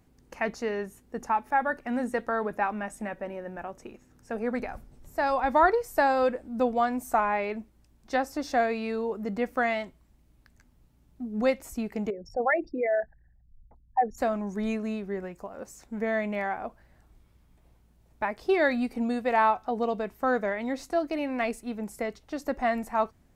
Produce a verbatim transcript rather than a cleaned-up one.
catches the top fabric and the zipper without messing up any of the metal teeth. So here we go. So I've already sewed the one side just to show you the different widths you can do. So right here, I've sewn really, really close, very narrow. Back here, you can move it out a little bit further and you're still getting a nice even stitch. Just depends how